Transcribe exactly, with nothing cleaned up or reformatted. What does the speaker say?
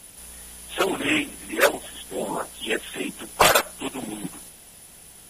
São leis e é um sistema que é feito para todo mundo.